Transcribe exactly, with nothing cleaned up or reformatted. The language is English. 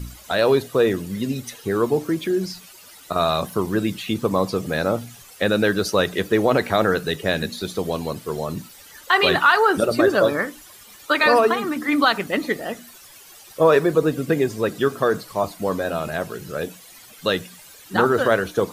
I always play really terrible creatures uh, for really cheap amounts of mana. And then they're just like, if they want to counter it, they can. It's just a one one for one. I mean, like, I was too, though, Eric. Like, I was oh, playing you... the green-black adventure deck. Oh, I mean, but like the thing is, like, your cards cost more mana on average, right? Like, Not Murderous the... Rider still